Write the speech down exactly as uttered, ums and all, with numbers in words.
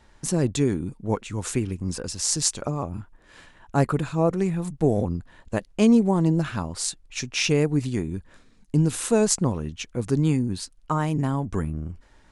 As I do what your feelings as a sister are, I could hardly have borne that anyone in the house should share with you in the first knowledge of the news I now bring.